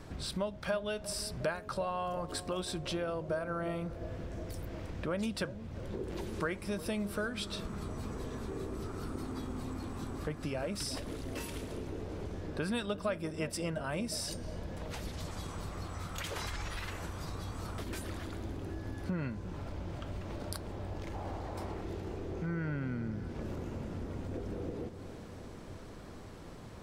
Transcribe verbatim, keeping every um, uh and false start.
Smoke pellets, bat claw, explosive gel, batarang. Do I need to break the thing first? Break the ice? Doesn't it look like it's in ice? Hmm. Hmm.